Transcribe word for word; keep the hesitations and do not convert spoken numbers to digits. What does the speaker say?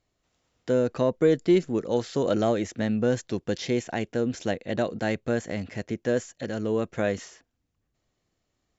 The cooperative would also allow its members to purchase items like adult diapers and catheters at a lower price.